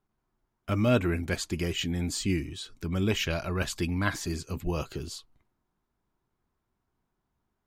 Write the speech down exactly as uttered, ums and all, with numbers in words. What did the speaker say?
A murder investigation ensues, the militia arresting masses of workers.